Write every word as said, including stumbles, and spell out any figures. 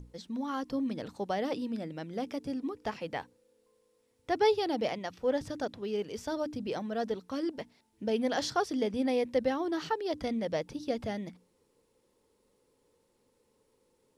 مجموعة من الخبراء من المملكة المتحدة. تبين بأن فرص تطوير الإصابة بأمراض القلب بين الأشخاص الذين يتبعون حمية نباتية